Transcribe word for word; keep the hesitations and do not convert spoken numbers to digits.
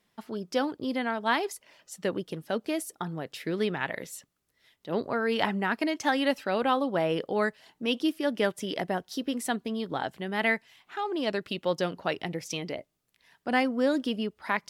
we don't need in our lives so that we can focus on what truly matters. Don't worry, I'm not going to tell you to throw it all away or make you feel guilty about keeping something you love, no matter how many other people don't quite understand it. But I will give you practical